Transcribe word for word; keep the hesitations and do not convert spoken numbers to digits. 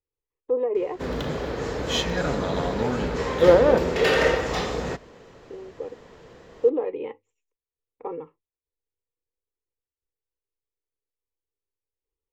¿Tú lo harías? Ah. No importa. ¿Tú lo harías o no?